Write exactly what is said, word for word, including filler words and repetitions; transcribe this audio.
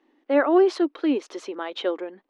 They are always so pleased to see my children.